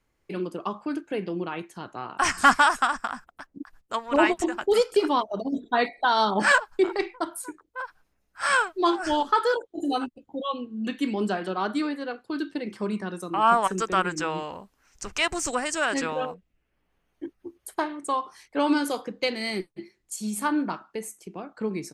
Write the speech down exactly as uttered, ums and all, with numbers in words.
이런 거 들어. 아 콜드플레이 너무 라이트하다. 너무, 너무 라이트하다. 포지티브하다. 너무 밝다. 이래가지고 막 뭐 하드락하진 않은데 그런 느낌 뭔지 알죠? 라디오헤드랑 콜드플레이는 결이 다르잖아요. 아, 완전 다르죠. 좀 깨부수고 해줘야죠. 맞아요. 그러면서 그때는 지산 락 페스티벌 그런 게 있었어요.